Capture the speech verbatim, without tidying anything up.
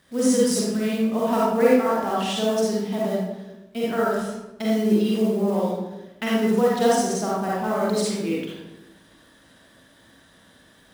Wisdom supreme, oh how great art thou showest in heaven, in earth, and in the evil world, and with what justice doth thy power distribute.